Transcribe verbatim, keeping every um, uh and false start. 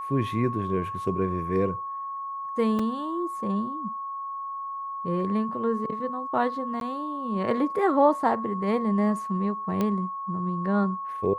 fugidos, né, os que sobreviveram. Sim, sim. Ele, inclusive, não pode nem. Ele enterrou o sabre dele, né? Sumiu com ele, não me engano.